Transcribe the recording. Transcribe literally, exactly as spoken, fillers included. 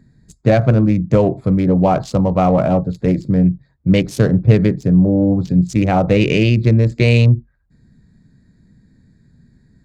It's definitely dope for me to watch some of our elder statesmen make certain pivots and moves and see how they age in this game.